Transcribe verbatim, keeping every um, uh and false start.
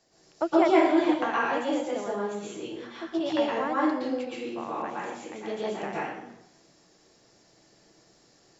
Okay, I don't have. Uh, I guess that's the one missing. Okay, I one, two, three, four, five, six. I guess I'm done.